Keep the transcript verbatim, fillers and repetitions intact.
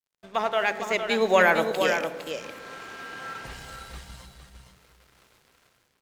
অব্যাহত ৰাখিছে বিহু বৰাৰক্ষীয়ে।